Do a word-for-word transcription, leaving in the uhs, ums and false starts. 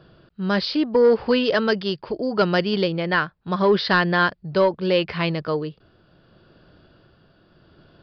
ꯃꯁꯤꯕꯨ ꯍꯨꯏ ꯑꯃꯒꯤ ꯈꯨꯎꯒ ꯃꯔꯤ ꯂꯩꯅꯅ ꯃꯍꯧꯁꯥꯅ ꯗꯣꯒꯂꯦꯒ ꯍꯥꯏꯅ ꯀꯧꯏ꯫